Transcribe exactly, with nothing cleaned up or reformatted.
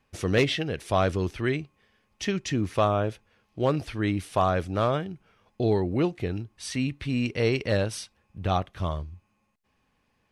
Information at five oh three, two two five, one three five nine or wilkin c p a s dot com.